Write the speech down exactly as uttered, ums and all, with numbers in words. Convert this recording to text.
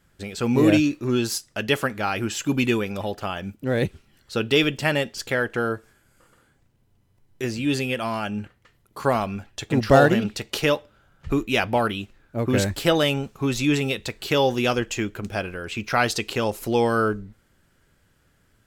So Moody, yeah. who's a different guy, who's Scooby-Dooing the whole time. Right. So David Tennant's character is using it on Crumb to control Ooh, him to kill... Who? Yeah, Barty. Okay. Who's killing... Who's using it to kill the other two competitors. He tries to kill Floor...